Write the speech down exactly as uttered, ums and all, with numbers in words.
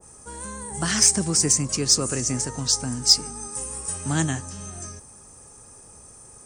Basta você sentir sua presença constante. Mana.